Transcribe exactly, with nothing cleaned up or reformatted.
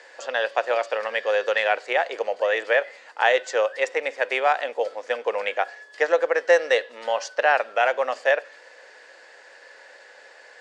En el espacio gastronómico de Toni García y, como podéis ver, ha hecho esta iniciativa en conjunción con Única. ¿Qué es lo que pretende? Mostrar, dar a conocer